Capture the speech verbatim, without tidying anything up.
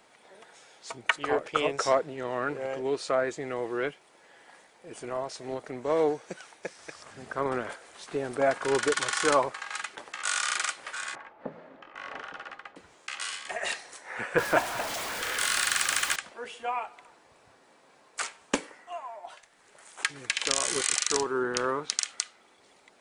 Some European cotton yarn, right. A little sizing over it. It's an awesome looking bow. I think I'm going to stand back a little bit myself. First shot. Oh. Shot with the shorter arrows.